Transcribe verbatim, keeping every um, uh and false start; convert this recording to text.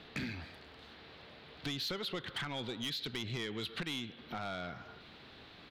the service worker panel that used to be here was pretty uh,